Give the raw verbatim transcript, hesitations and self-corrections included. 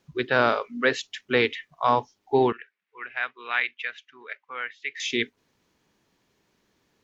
with a breastplate of gold would have lied just to acquire six sheep.